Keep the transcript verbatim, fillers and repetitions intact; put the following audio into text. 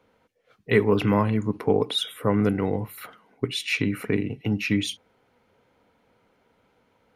It was my reports from the north which chiefly induced